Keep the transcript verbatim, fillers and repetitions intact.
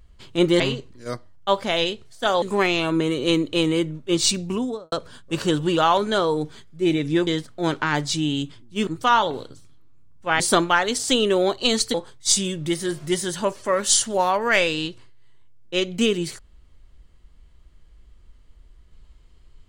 And then, right? yeah. okay, so Instagram and and and, it, and she blew up because we all know that if you're on I G, you can follow us. Right? Somebody seen her on Insta. She this is this is her first soiree at Diddy's.